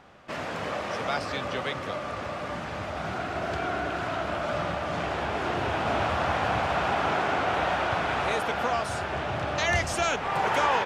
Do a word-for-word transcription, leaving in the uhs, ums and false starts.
Sebastian Giovinco. Here's the cross. Eriksen, a goal.